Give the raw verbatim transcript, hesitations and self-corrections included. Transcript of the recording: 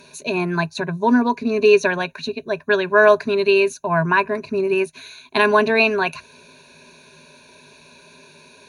in like sort of vulnerable communities or like particular like really rural communities or migrant communities. And I'm wondering like